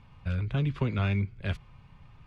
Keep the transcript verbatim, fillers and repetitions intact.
uh, ninety point nine F